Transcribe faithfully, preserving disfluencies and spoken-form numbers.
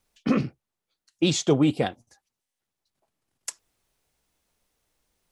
Easter weekend.